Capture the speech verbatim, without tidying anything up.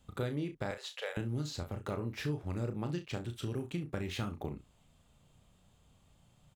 مقامی پیرس ٹرینن منٛز سفر کرن چھ ہنرمند چند ژورو کِنۍ پریشان کن۔